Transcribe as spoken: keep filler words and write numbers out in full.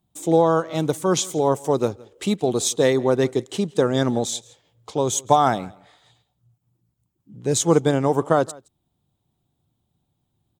floor and the first floor for the people to stay, where they could keep their animals close by. This would have been an overcrowded